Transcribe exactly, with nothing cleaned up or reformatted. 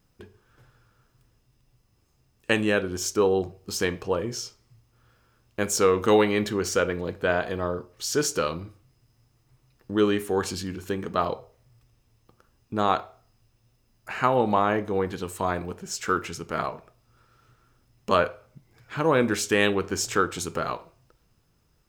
and yet it is still the same place. And so going into a setting like that in our system really forces you to think about not how am I going to define what this church is about, but how do I understand what this church is about?